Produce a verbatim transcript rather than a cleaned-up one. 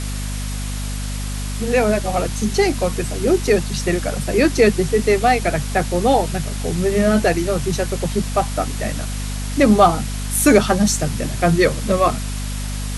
でもなんかほら、ちっちゃい子ってさ、よちよちしてるからさ、よちよちしてて前から来た子の、なんかこう胸のあたりの T シャツをこう引っ張ったみたいな。でもまあ、すぐ離したみたいな感じよ。でまあ、